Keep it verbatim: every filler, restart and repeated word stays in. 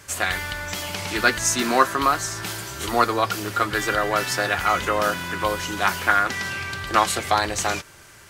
next time. If you'd like to see more from us, you're more than welcome to come visit our website at outdoor devotion dot com. You can also find us on